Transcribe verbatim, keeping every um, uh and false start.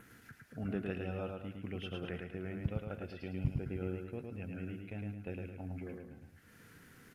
Un detallado artículo sobre este evento apareció en el periódico The American Telephone Journal.